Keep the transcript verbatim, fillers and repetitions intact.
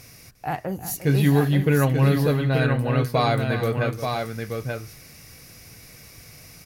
Because you were you put it on one oh seven point nine and one oh five, and they both have five, and they both have.